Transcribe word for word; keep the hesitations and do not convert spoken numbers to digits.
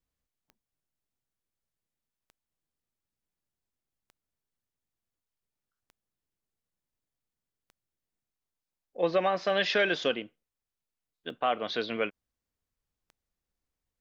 O zaman sana şöyle sorayım. Pardon, sözünü böldüm.